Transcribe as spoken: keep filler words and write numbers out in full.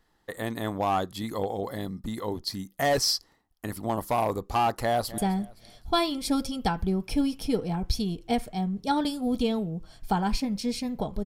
N N Y G O O M B O T S. And if you want to follow the podcast, 三，欢迎收听 W Q E Q L P F M 一零五点五法拉盛之声广播。